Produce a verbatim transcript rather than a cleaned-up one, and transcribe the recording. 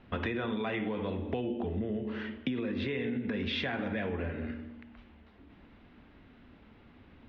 Meteren l'aigua del pou comú i la gent deixà de beure'n.